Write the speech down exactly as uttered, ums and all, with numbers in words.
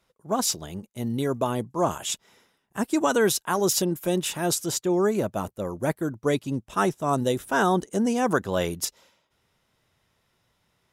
rustling in nearby brush. AccuWeather's Allison Finch has the story about the record-breaking python they found in the Everglades.